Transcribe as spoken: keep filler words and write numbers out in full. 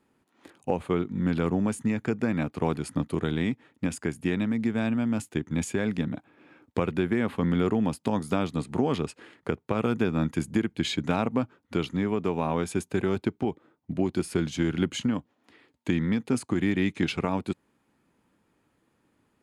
O familiarumas niekada neatrodys natūraliai, nes kasdienėme gyvenime mes taip nesielgiame. Pardavėjo familiarumas toks dažnas bruožas, kad pradedantis dirbti šį darbą dažnai vadovaujasi stereotipu – būti saldžiu ir lipšniu. Tai mitas, kurį reikia išrauti.